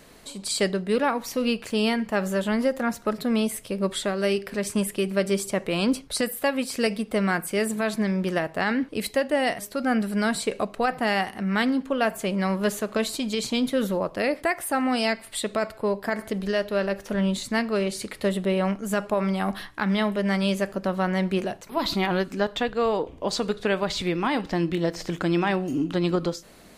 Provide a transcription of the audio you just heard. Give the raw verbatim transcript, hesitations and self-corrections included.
się do Biura Obsługi Klienta w Zarządzie Transportu Miejskiego przy Alei Kraśnickiej dwadzieścia pięć, przedstawić legitymację z ważnym biletem i wtedy student wnosi opłatę manipulacyjną w wysokości dziesięć złotych, tak samo jak w przypadku karty biletu elektronicznego, jeśli ktoś by ją zapomniał, a miałby na niej zakodowany bilet. Właśnie, ale dlaczego osoby, które właściwie mają ten bilet, tylko nie mają do niego dostępu?